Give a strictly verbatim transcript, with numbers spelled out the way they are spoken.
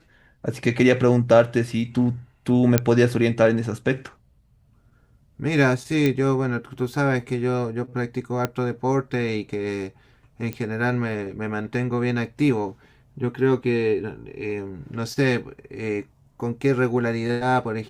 Así que quería preguntarte si tú, tú me podías orientar en ese aspecto. Mira, sí, yo, bueno, tú, tú sabes que yo, yo practico harto deporte y que en general me, me mantengo bien activo. Yo creo que, eh, no sé, eh, con qué regularidad, por ejemplo,